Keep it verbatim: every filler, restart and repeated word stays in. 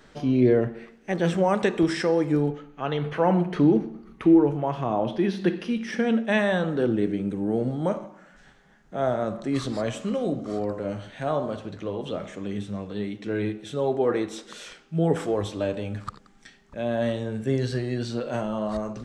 here. I just wanted to show you an impromptu tour of my house. This is the kitchen and the living room. Uh, this is my snowboard uh, helmet with gloves. Actually, it's not literally snowboard, it's more for sledding. And this is uh, the